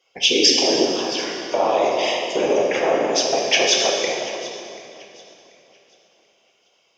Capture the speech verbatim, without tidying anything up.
She started by the electron spectroscopy.